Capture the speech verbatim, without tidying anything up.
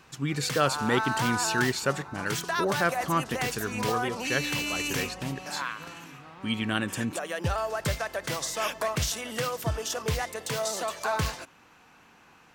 we discuss may contain serious subject matters or have content considered morally objectionable by today's standards. We do not intend to...